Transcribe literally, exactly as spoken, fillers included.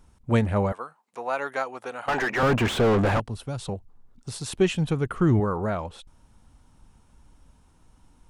When, however, the latter got within a hundred yards or so of the helpless vessel, the suspicions of the crew were aroused.